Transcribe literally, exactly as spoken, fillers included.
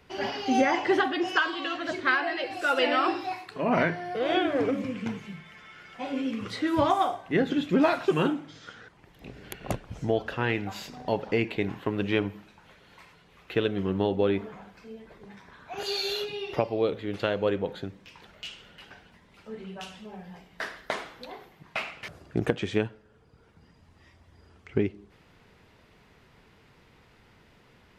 Yeah, because I've been standing over the pan and it's going off. Alright. Mm. Too hot. Yeah, so just relax, man. More kinds of aching from the gym. Killing me, man, more body. Proper works your entire body boxing. Oh, do you back tomorrow night? Yeah? You can catch us, yeah? Three.